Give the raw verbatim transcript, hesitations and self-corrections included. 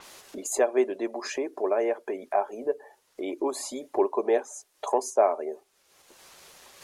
Il servait de débouché pour l'arrière-pays aride et aussi pour le commerce transsaharien.